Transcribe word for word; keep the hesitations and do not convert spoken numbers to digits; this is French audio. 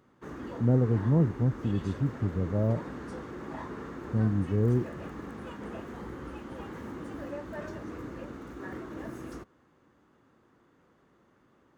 Malheureusement, je pense qu'il est possible que Java sans l'hiver.